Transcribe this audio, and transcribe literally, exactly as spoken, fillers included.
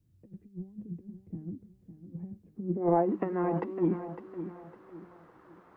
If you want a discount, you have to provide an I D.